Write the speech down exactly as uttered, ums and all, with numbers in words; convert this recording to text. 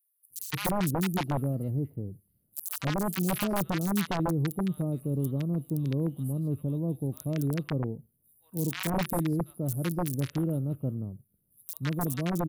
इकराम जिनकी गुजार रहे थे। हज़रत मूसा अलैहिस्सलाम का ये हुक्म था कि रोज़ाना तुम लोग मन और शलवा को खा लिया करो और कल के लिए इसका हरगिज़ ज़ख़ीरा न करना, मगर बाद